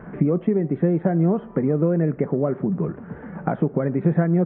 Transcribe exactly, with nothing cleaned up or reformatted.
dieciocho y veintiséis años, periodo en el que jugó al fútbol. A sus cuarenta y seis años